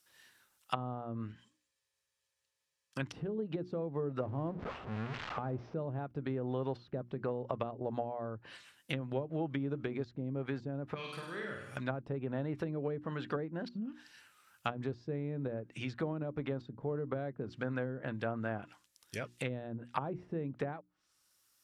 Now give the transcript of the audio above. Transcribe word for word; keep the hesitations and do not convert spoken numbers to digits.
Um, until he gets over the hump, I still have to be a little skeptical about Lamar in what will be the biggest game of his N F L career. I'm not taking anything away from his greatness. Mm-hmm. I'm just saying that he's going up against a quarterback that's been there and done that. Yep. And I think that